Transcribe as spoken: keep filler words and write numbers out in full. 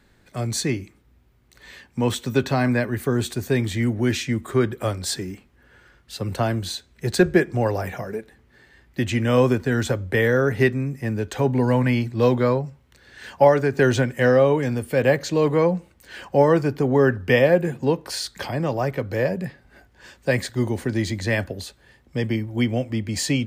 Unsee. Most of the time that refers to things you wish you could unsee. Sometimes it's a bit more lighthearted. Did you know that there's a bear hidden in the Toblerone logo? Or that there's an arrow in the FedEx logo? Or that the word bed looks kind of like a bed? Thanks, Google, for these examples. Maybe we won't be besieged